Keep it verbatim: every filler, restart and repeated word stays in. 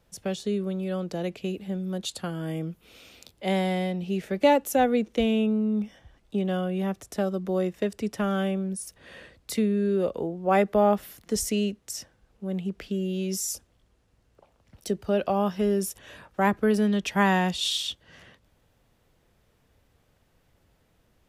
especially when you don't dedicate him much time and he forgets everything. You know, you have to tell the boy fifty times to wipe off the seat when he pees, to put all his wrappers in the trash.